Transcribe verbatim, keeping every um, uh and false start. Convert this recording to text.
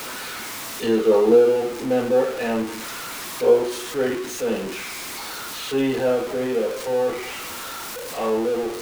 is a little member and both great things. See how great a force a little